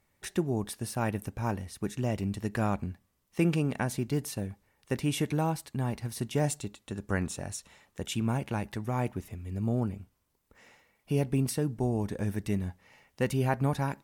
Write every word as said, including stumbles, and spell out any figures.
towards the side of the palace which led into the garden, thinking as he did so that he should last night have suggested to the princess that she might like to ride with him in the morning. He had been so bored over dinner that he had not actually